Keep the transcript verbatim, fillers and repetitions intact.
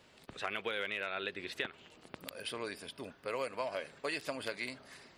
O sea, no puede venir al Atleti Cristiano. No, eso lo dices tú. Pero bueno, vamos a ver. Hoy estamos aquí